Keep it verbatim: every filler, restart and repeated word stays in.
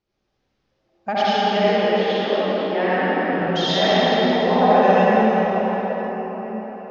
Va estudiar direcció, piano, violoncel, violó a l'Acadèmia de Música.